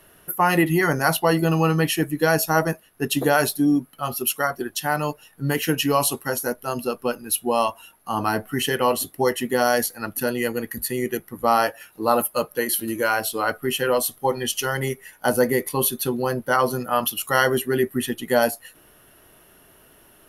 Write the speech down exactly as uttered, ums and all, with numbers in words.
find it here, and that's why you're going to want to make sure, if you guys haven't, that you guys do um, subscribe to the channel, and make sure that you also press that thumbs up button as well. Um, I appreciate all the support, you guys, and I'm telling you, I'm going to continue to provide a lot of updates for you guys. So I appreciate all supporting this journey as I get closer to one thousand um, subscribers. Really appreciate you guys.